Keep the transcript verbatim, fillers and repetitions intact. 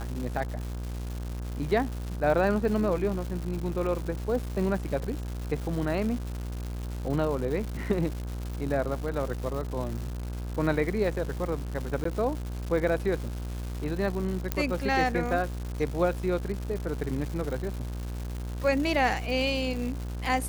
y me saca. Y ya, la verdad no sé, no me dolió, no sentí ningún dolor después. Tengo una cicatriz, que es como una M o una W. Y la verdad pues lo recuerdo con, con alegría ese recuerdo, porque a pesar de todo fue gracioso. ¿Y tú tienes algún recuerdo sí, así claro. que sientas que pudo haber sido triste, pero terminó siendo gracioso? Pues mira, eh, así